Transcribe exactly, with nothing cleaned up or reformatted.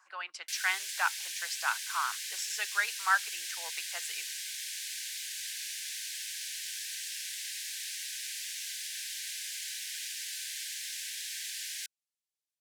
going to trends dot pinterest dot com. This is a great marketing tool because it